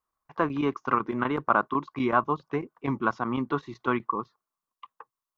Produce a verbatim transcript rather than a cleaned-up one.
Esta guía extraordinaria para tours guiados de emplazamientos históricos.